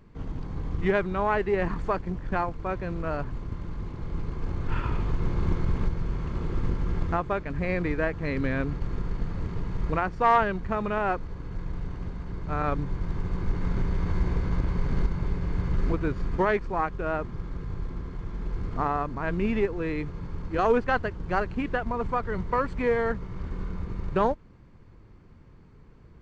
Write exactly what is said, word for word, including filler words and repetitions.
You have no idea how fucking, how fucking, uh, how fucking handy that came in. When I saw him coming up, um, with his brakes locked up, um, I immediately, you always got to, got to keep that motherfucker in first gear. Don't